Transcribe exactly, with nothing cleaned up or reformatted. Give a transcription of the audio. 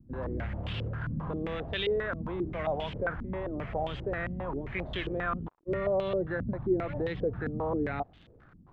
तो चलिए अभी थोड़ा वॉक करके और पहुँचते हैं वॉकिंग स्ट्रीट में हम। तो जैसा कि आप देख सकते हो यहाँ